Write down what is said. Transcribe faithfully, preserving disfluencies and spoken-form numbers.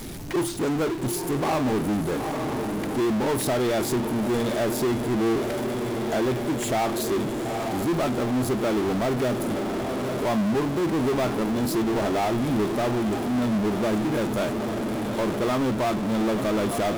उसके अंदर इस्तिवा मौजूद है कि बहुत सारे ऐसे चीज़ें ऐसे कि वो इलेक्ट्रिक शॉक से ज़िबा करने से पहले वो मर जाती है। तो अब मुर्दे को ज़िबा करने से जो हलाल नहीं होता वो यकीनन मुर्दा ही रहता है। और कलाम पाक में अल्लाह ताला इरशाद